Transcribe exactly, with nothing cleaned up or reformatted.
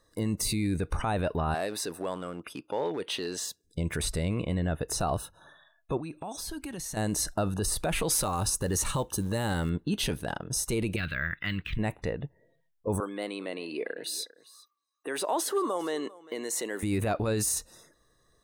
into the private lives of well-known people, which is interesting in and of itself. But we also get a sense of the special sauce that has helped them, each of them, stay together and connected over many, many years. There's also a moment in this interview that was